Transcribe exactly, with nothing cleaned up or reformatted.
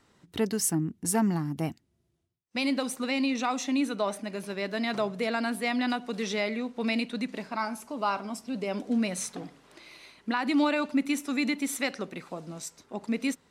predvsem za mlade. Menim, da v Sloveniji žal še ni zadostnega zavedanja, da obdelana zemlja na podeželju pomeni tudi prehransko varnost ljudem v mestu. Mladi morajo v kmetijstvu videti svetlo prihodnost. O kmetijstvu